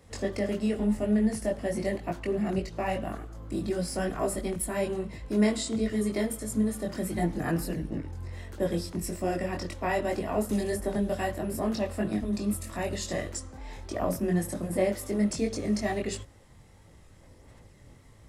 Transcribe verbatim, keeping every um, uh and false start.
tritt der Regierung von Ministerpräsident Abdulhamid bei war. Videos sollen außerdem zeigen, wie Menschen die Residenz des Ministerpräsidenten anzünden. Berichten zufolge hatte Tbaiba die Außenministerin bereits am Sonntag von ihrem Dienst freigestellt. Die Außenministerin selbst dementierte interne Gespräche.